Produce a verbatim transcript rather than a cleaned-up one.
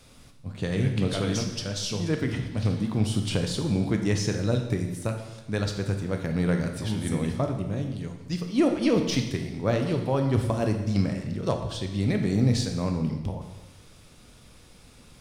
Ok, che è successo? Perché, ma non dico un successo, comunque di essere all'altezza dell'aspettativa che hanno i ragazzi su di noi. Di fare di meglio. Io, io ci tengo, eh, io voglio fare di meglio. Dopo, se viene bene, se no non importa.